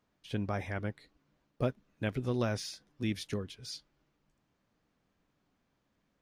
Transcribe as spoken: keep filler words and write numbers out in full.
by Hammock, but nevertheless leaves George's.